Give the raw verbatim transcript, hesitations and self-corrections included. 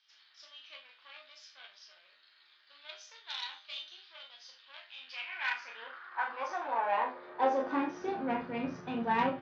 so we could record this photo. But most of all, thank you for the support and generosity of Miz Amora as a constant reference and guide